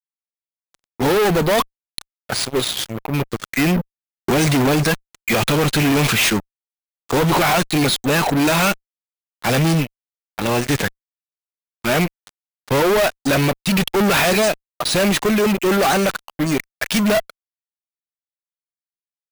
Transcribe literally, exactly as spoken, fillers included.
وهو باباك، بس بص عشان نكون متفقين، والدي ووالدك يعتبر طول اليوم في الشغل، فهو بيكون حاطط المسؤوليه كلها على مين؟ على والدتك، فاهم؟ فهو لما بتيجي تقول له حاجه، اصل هي مش كل يوم بتقول له عنك تقرير، اكيد لا،